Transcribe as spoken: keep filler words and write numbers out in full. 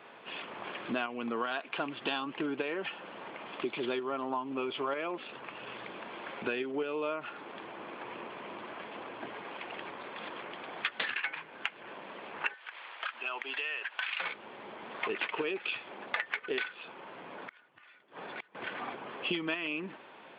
Now when the rat comes down through there, because they run along those rails, they will uh, they'll be dead. It's quick, it's humane,